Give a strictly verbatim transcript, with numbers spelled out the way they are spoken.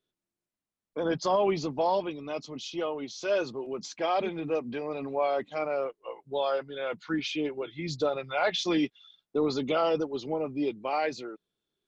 and it's always evolving, and that's what she always says. But what Scott ended up doing, and why I kind of, well, I mean, I appreciate what he's done. And actually, there was a guy that was one of the advisors